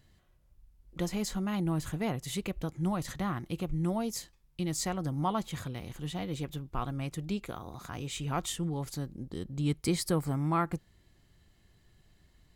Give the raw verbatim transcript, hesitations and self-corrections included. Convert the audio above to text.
Dat heeft voor mij nooit gewerkt. Dus ik heb dat nooit gedaan. Ik heb nooit in hetzelfde malletje gelegen. Dus, hè, dus je hebt een bepaalde methodiek. Al ga je shiatsu of de, de diëtiste of de market.